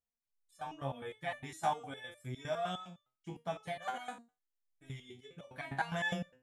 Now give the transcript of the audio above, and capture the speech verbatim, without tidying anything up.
Xong rồi càng đi sâu về phía trung tâm Trái Đất á, thì nhiệt độ càng tăng lên.